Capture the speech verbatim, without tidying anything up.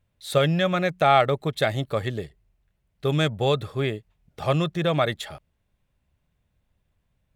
ସୈନ୍ୟମାନେ ତା ଆଡ଼କୁ ଚାହିଁ କହିଲେ, ତୁମେ ବୋଧହୁଏ ଧନୁତୀର ମାରିଛ ।